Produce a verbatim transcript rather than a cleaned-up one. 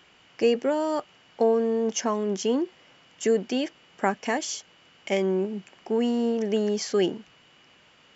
Gabriel Oon Chong Jin Judith Prakash and Gwee Li Sui